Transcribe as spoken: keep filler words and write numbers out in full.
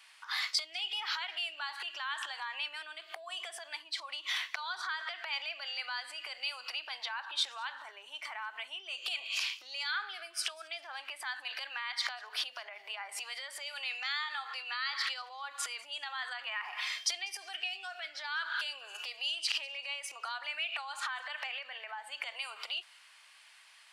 चेन्नई के हर गेंदबाज की क्लास लगाने में उन्होंने कोई कसर नहीं छोड़ी। टॉस हारकर पहले बल्लेबाजी करने उतरी पंजाब की शुरुआत भले ही खराब रही, लेकिन लियाम लिविंगस्टोन ने धवन के साथ मिलकर मैच का रुख ही पलट दिया। इसी वजह से उन्हें मैन ऑफ द मैच के अवार्ड से भी नवाजा गया है। चेन्नई सुपर किंग और पंजाब किंग के बीच खेले गए इस मुकाबले में टॉस हारकर पहले बल्लेबाजी करने उतरी